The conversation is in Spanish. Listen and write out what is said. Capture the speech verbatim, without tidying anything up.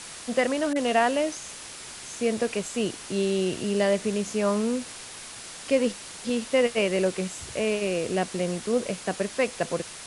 En términos generales, siento que sí. Y, y la definición que dijiste de, de lo que es eh, la plenitud está perfecta, porque